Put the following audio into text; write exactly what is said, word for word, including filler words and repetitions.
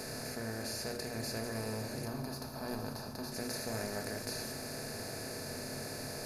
for setting several youngest pilot distance flying records.